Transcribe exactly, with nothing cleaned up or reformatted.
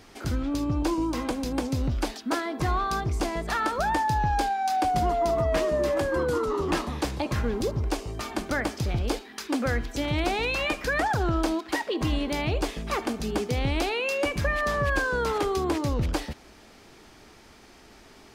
My dog says, ah, a croup, birthday, birthday, a croup. Happy B-Day, happy B-Day.